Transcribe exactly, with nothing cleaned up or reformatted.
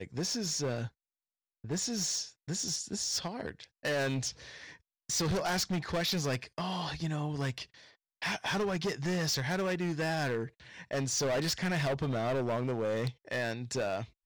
like this is uh, this is this is this is hard. And so he'll ask me questions like, oh, you know, like how, how do I get this, or how do I do that, or and so I just kind of help him out along the way. And uh,